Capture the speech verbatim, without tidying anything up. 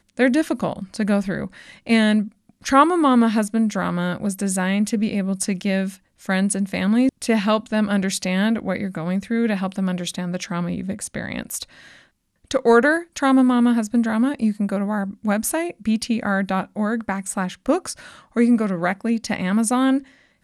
They're difficult to go through. And Trauma Mama Husband Drama was designed to be able to give friends and family to help them understand what you're going through, to help them understand the trauma you've experienced. To order Trauma Mama Husband Drama, you can go to our website, btr.org backslash books, or you can go directly to Amazon.